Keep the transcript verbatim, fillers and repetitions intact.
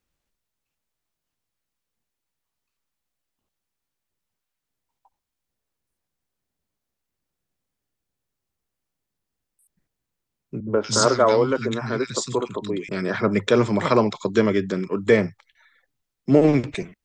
بس بص هرجع خليني اقول واقول لك ان ان احنا احنا لسه في لسه في طور طور التطوير، التطوير. يعني احنا بنتكلم في مرحله متقدمه جدا قدام. ممكن